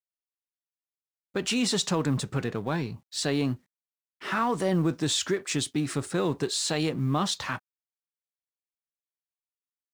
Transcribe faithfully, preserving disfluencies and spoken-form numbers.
But Jesus told him to put it away, saying, "How then would the scriptures be fulfilled that say it must happen?"